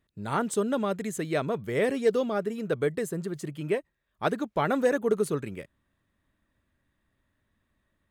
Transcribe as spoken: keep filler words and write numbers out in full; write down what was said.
நான் சொன்ன மாதிரி செய்யாம வேற ஏதோ மாதிரி இந்த பெட்டை செஞ்சு வச்சிருக்கீங்க, அதுக்கு பணம் வேற கொடுக்க சொல்றீங்க.